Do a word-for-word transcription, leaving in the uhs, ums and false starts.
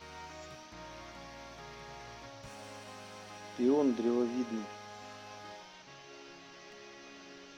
пион деревовидный